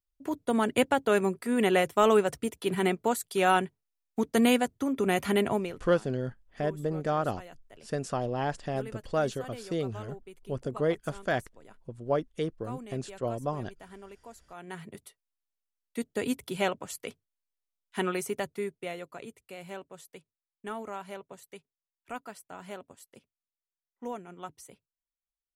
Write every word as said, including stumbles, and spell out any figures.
Loputtoman epätoivon kyyneleet valuivat pitkin hänen poskiaan, mutta ne eivät tuntuneet hänen omiltaan. Prisoner had been got up since I last had the pleasure of seeing her with a great effect of white apron and straw bonnet. Tyttö itki helposti. Hän oli sitä tyyppiä, joka itkee helposti, nauraa helposti, rakastaa helposti. Luonnon lapsi.